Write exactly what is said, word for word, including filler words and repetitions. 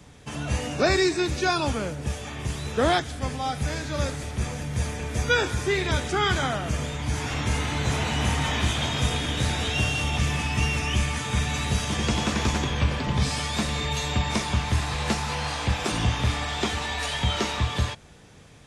Ladies and gentlemen, direct from Los Angeles, Miss Tina Turner.